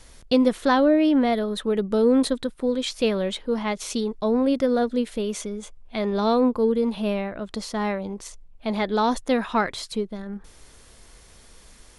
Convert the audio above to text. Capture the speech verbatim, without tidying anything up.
In the flowery meadows were the bones of the foolish sailors who had seen only the lovely faces and long golden hair of the sirens, and had lost their hearts to them.